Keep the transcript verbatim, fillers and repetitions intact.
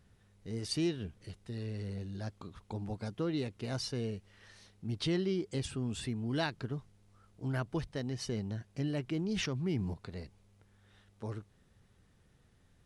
Es decir, este, la convocatoria que hace Micheli es un simulacro, una puesta en escena en la que ni ellos mismos creen. Por